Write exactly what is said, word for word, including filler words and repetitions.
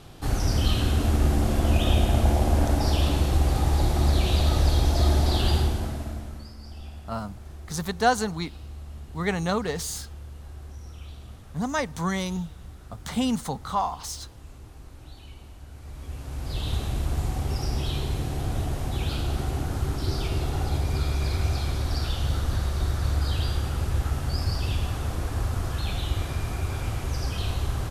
Um, because if it doesn't, we, we're going to notice, and that might bring a painful cost.